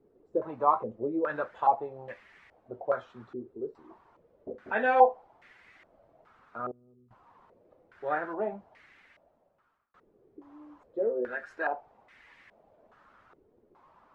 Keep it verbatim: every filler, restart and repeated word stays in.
Stephanie Dawkins, will you end up popping the question to Felicity? I know. Um, well, I have a ring. Generally, the next step.